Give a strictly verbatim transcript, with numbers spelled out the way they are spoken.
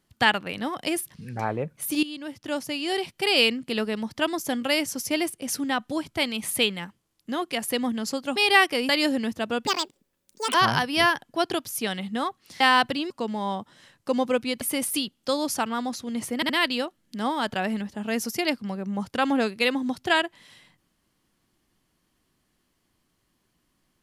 tarde, ¿no? Es Dale. Si nuestros seguidores creen que lo que mostramos en redes sociales es una puesta en escena, ¿no? Que hacemos nosotros, mira, que editarios de nuestra propia red. Ah, había cuatro opciones, ¿no? La primera, como, como propietaria, sí, todos armamos un escenario, ¿no? A través de nuestras redes sociales, como que mostramos lo que queremos mostrar.